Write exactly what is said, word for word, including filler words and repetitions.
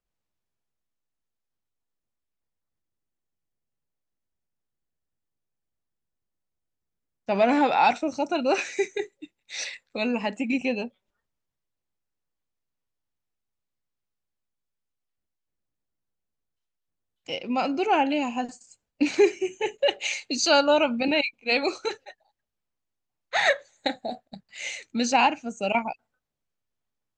طب انا هبقى عارفة الخطر ده ولا هتيجي كده؟ إيه، مقدور عليها حاسة. ان شاء الله ربنا يكرمه. مش عارفة صراحة.